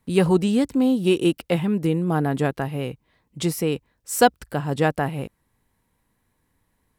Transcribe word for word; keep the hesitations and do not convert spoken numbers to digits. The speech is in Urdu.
یہودیت میں یہ ایک اہم دن مانا جاتا ہے جسے سبت کہا جاتا ہے۔